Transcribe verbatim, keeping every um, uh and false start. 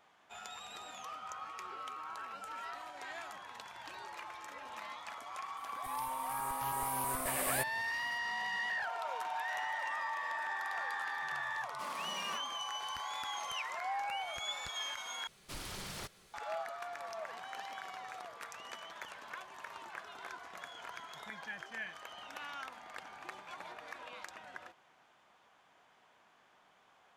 That's it. No.